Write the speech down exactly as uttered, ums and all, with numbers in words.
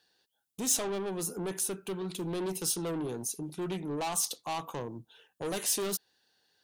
This, however, was unacceptable to many Thessalonians, including last archon, Alexios.